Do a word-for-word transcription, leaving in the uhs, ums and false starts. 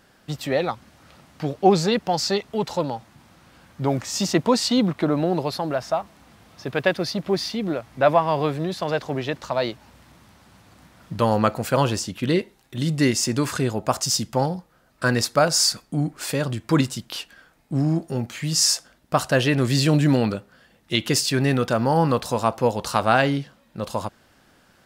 habituel pour oser penser autrement. Donc si c'est possible que le monde ressemble à ça, c'est peut-être aussi possible d'avoir un revenu sans être obligé de travailler. Dans ma conférence gesticulée, l'idée c'est d'offrir aux participants un espace où faire du politique, où on puisse partager nos visions du monde et questionner notamment notre rapport au travail, notre rapport